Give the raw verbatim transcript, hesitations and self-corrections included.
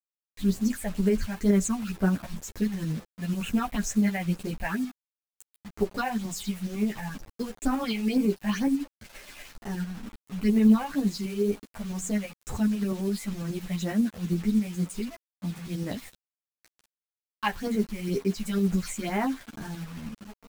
je me suis dit que ça pouvait être intéressant que je parle un petit peu de, de mon chemin personnel avec l'épargne. Pourquoi j'en suis venue à autant aimer l'épargne. Euh, de mémoire, j'ai commencé avec trois mille euros sur mon livret jeune au début de mes études, en deux mille neuf. Après, j'étais étudiante boursière. Euh,